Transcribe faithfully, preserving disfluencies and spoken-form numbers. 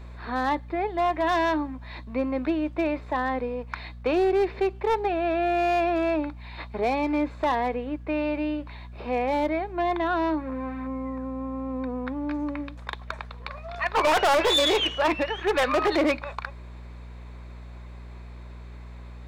हाथ लगाऊं दिन बीते सारे तेरी फिक्र में, रहन सारी तेरी खैर मनाऊं। I forgot all the lyrics. I don't remember the lyrics.